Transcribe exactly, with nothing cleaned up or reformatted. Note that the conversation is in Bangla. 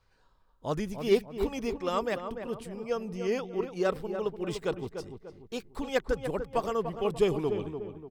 অদিতিকে এক্ষুনি দেখলাম এক টুকরো চুইংগাম দিয়ে ওর ইয়ারফোনগুলো পরিষ্কার করছে। এক্ষুনি একটা জট পাকানো বিপর্যয় হলো বলে।